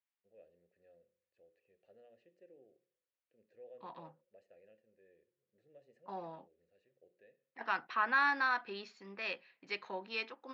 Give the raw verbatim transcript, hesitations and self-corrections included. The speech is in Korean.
거야? 아니면 그냥 저 어떻게 바나나가 실제로 좀 들어가니까 어어. 맛이 나긴 할 텐데 무슨 맛이 상상이 안 어. 가거든 사실. 어때? 약간 바나나 베이스인데 이제 거기에 쪼끔